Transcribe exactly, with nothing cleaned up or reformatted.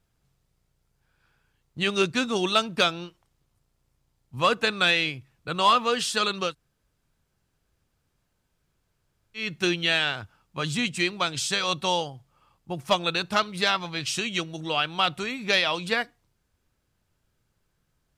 Nhiều người cứ ngủ lân cận với tên này đã nói với Schellenberg đi từ nhà và di chuyển bằng xe ô tô, một phần là để tham gia vào việc sử dụng một loại ma túy gây ảo giác.